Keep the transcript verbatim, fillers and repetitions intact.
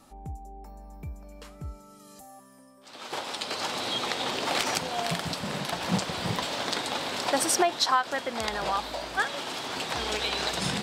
This is my chocolate banana waffle. Huh?